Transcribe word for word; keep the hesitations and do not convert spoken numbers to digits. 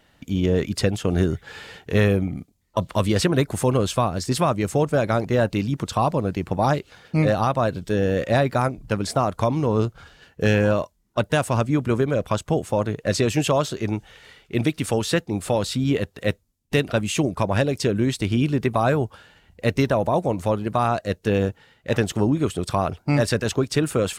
i, i tandsundhed. Øhm, og, og vi har simpelthen ikke kunne få noget svar. Altså det svar, vi har fået hver gang, det er, at det er lige på trapperne, det er på vej. Mm. Øh, arbejdet øh, er i gang, der vil snart komme noget. Øh, og derfor har vi jo blevet ved med at presse på for det. Altså jeg synes også, en, en vigtig forudsætning for at sige, at, at den revision kommer heller ikke til at løse det hele, det var jo, at det, der var baggrunden for det, det var, at, øh, at den skulle være udgiftsneutral. Mm. Altså, at der skulle ikke tilføres